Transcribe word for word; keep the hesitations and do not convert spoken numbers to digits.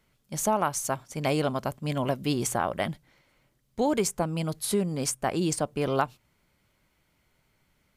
ja salassa sinä ilmoitat minulle viisauden. Puhdista minut synnistä iisopilla